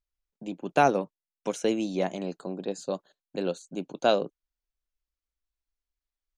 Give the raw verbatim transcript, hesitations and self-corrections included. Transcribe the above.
diputado por Sevilla en el Congreso de los Diputados.